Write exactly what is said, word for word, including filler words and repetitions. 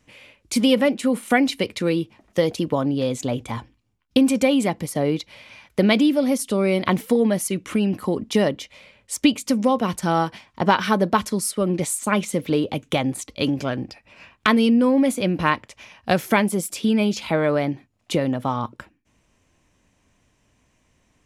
to the eventual French victory thirty-one years later. In today's episode, the medieval historian and former Supreme Court judge speaks to Rob Attar about how the battle swung decisively against England and the enormous impact of France's teenage heroine, Joan of Arc.